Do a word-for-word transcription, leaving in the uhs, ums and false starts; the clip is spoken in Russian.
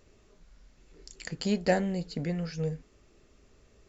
какие данные тебе нужны